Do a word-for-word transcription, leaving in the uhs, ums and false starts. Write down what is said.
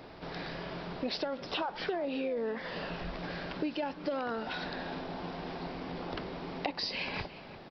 We're gonna start with the top three here. We got the X